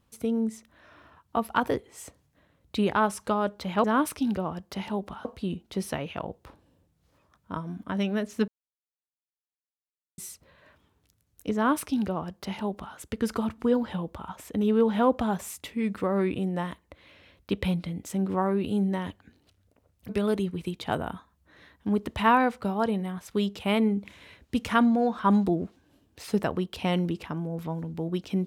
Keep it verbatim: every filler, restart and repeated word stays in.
things of others? Do you ask God to help? Asking God to help help you to say help. Um, I think that's the is, is asking God to help us, because God will help us, and He will help us to grow in that dependence and grow in that ability with each other. And with the power of God in us, we can become more humble so that we can become more vulnerable. We can